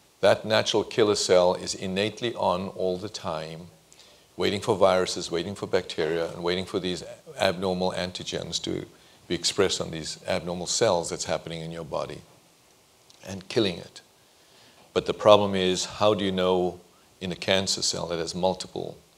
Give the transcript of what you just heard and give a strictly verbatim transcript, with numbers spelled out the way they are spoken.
That natural killer cell is innately on all the time, waiting for viruses, waiting for bacteria, and waiting for these abnormal antigens to be expressed on these abnormal cells that's happening in your body, and killing it. But the problem is, how do you know in a cancer cell that has multiple